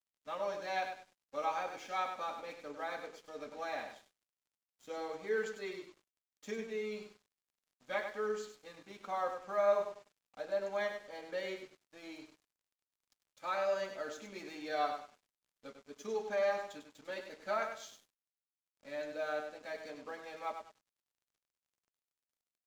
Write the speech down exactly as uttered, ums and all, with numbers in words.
Not only that, but I'll have the shop bot make the rabbets for the glass. So here's the two D vectors in VCarve Pro. I then went and made the tiling, or excuse me, the uh, the, the tool path to, to make the cuts, and uh, I think I can bring them up